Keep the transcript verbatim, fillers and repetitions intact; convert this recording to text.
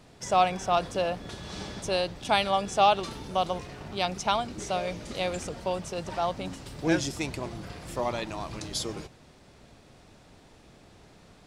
Exciting side to to train alongside a lot of young talent, so yeah, we just look forward to developing. What did you think on Friday night when you sort of